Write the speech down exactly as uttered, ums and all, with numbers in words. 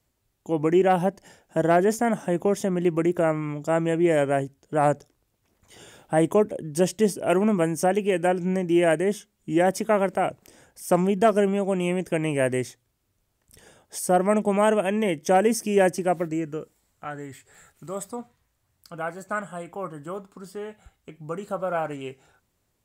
को बड़ी राहत। राजस्थान हाईकोर्ट से मिली बड़ी काम कामयाबी राहत। हाईकोर्ट जस्टिस अरुण बंसाली की अदालत ने दिए आदेश। याचिकाकर्ता संविदा कर्मियों को नियमित करने के आदेश। श्रवण कुमार व अन्य चालीस की याचिका पर दिए दो आदेश। दोस्तों, राजस्थान हाईकोर्ट जोधपुर से एक बड़ी खबर आ रही है।